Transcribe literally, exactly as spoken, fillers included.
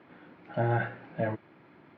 Ah, there we go.